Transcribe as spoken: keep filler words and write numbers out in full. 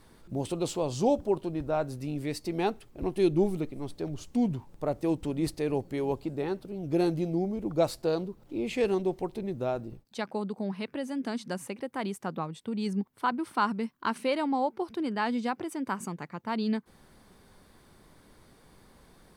mostrando as suas oportunidades de investimento. Eu não tenho dúvida que nós temos tudo para ter o turista europeu aqui dentro, em grande número, gastando e gerando oportunidade. De acordo com o representante da Secretaria Estadual de Turismo, Fábio Farber, a feira é uma oportunidade de apresentar Santa Catarina